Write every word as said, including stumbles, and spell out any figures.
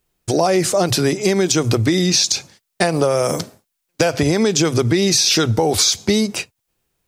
life unto the image of the beast, and the, that the image of the beast should both speak